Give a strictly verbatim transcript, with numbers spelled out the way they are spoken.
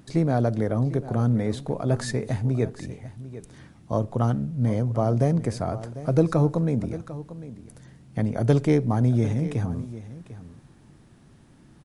इसलिए मैं अलग ले रहा हूँ कि कुरान ने इसको अलग से अहमियत दी है और कुरान ने वालिदैन के साथ अदल का हुक्म नहीं दिया। यानी अदल के मानी ये हैं कि हम